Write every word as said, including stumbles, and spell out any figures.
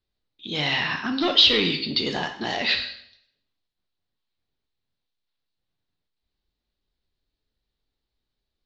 Yeah, I'm not sure you can do that now.